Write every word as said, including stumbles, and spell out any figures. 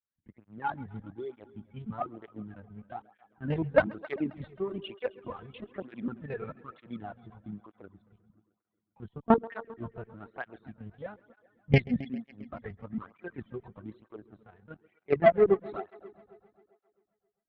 L'analisi di A B T valore e vulnerabilità, analizzando sia eventi storici che attuali, cercando di mantenere l'approccio didattico quindi contraddistinto. Questo podcast è offerto da Cyber Security App, business di parte informatica che si occupa di sicurezza cyber, e da Velox.